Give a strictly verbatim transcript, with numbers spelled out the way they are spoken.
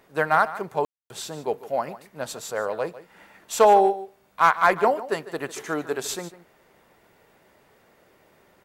They're not composed of a single point, necessarily. So I, I don't think that it's true that a single